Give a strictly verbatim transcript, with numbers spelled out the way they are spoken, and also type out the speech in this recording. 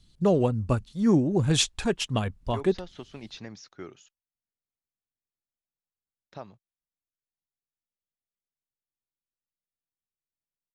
No one but you has touched my pocket. Yoksa sosun içine mi sıkıyoruz? Tamam.